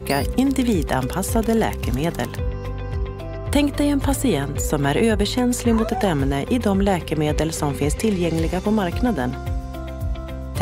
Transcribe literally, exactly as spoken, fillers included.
individanpassade läkemedel. Tänk dig en patient som är överkänslig mot ett ämne i de läkemedel som finns tillgängliga på marknaden.